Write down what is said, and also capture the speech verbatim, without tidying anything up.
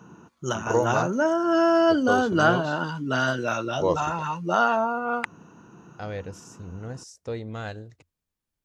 La, la, Roma, la, la, Estados Unidos la, la, la, la, o África. la, la. A ver, si no estoy mal,